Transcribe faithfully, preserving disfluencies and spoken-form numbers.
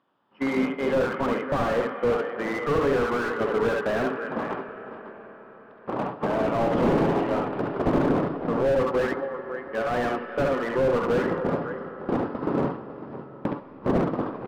G eight R twenty-five, so it's the earlier version of the red band. And also the, uh, the roller brake, got I M seventy roller brake.